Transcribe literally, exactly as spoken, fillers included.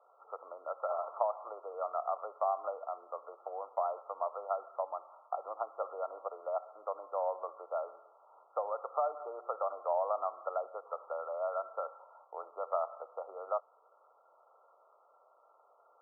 Because I mean, it's a costly day on every family, and there'll be four and five from every house coming. I don't think there'll be anybody left in Donegal. There'll be down. So it's a proud day for Donegal, and I'm delighted that they're there, and to, we'll give a, a cheer.